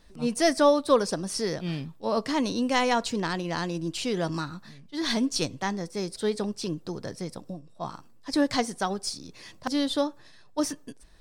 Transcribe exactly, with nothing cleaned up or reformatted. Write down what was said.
你这周做了什么事？嗯，我看你应该要去哪里哪里，你去了吗？嗯、就是很简单的这追踪进度的这种问话，他就会开始着急。他就是说，我是